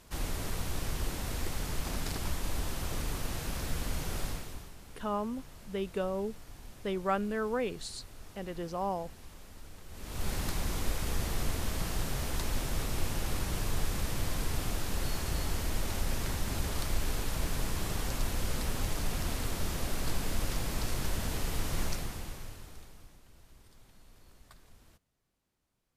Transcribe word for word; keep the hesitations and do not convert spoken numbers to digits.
Come, they go, they run their race, and it is all.